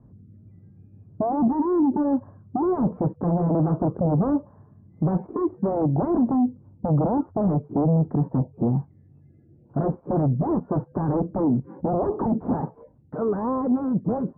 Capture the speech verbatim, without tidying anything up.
Лабиринты молча стояли вокруг него во всей своей гордой и грустной осенней красоте. Рассердился старый пень и мог кричать: «Кланяйтесь